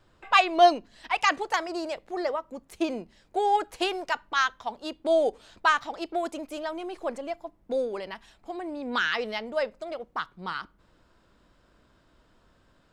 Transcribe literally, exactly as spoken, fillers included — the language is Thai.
ไปมึงไอการพูดจาไม่ดีเนี่ยพูดเลยว่ากูทินกูทินกับปากของอีปูปากของอีปูจริงๆแล้วเนี่ยไม่ควรจะเรียกว่าปูเลยนะเพราะมันมีหมาอยู่ในนั้นด้วยต้องเรียกว่าปากหมา